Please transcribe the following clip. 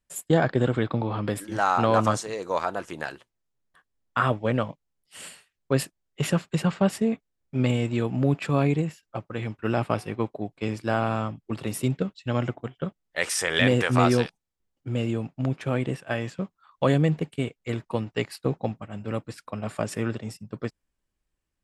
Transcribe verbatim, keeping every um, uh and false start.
bestia. ¿A qué te refieres con Gohan bestia? La, No, la no es. fase de Gohan al final. Ah, bueno, pues esa, esa fase me dio mucho aires a, por ejemplo, la fase de Goku, que es la Ultra Instinto, si no mal recuerdo. Me, Excelente me fase. dio, me dio mucho aires a eso. Obviamente que el contexto, comparándola pues con la fase de Ultra Instinto, pues